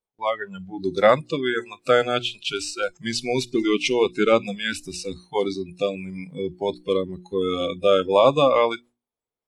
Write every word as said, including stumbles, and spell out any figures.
ulaganja budu grantovi, jer na taj način će se, mi smo uspjeli očuvati radna mjesta sa horizontalnim potporama koja daje vlada, ali